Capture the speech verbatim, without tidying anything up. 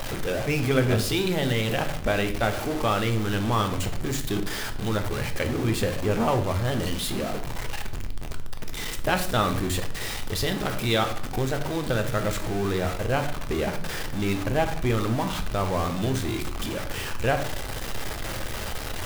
Ja siihen ei räppäri tai kukaan ihminen maailmassa pysty muuta kuin ehkä Juise ja Rauha hänen sijalleen. Tästä on kyse. Ja sen takia, kun sä kuuntelet, rakas kuulija, räppiä, niin räppi on mahtavaa musiikkia. Rap...